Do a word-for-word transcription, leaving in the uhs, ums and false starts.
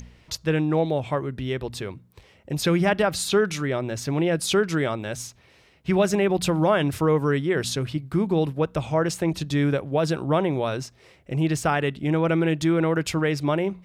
than a normal heart would be able to. And so he had to have surgery on this. And when he had surgery on this, he wasn't able to run for over a year. So he Googled what the hardest thing to do that wasn't running was. And he decided, you know what I'm going to do in order to raise money?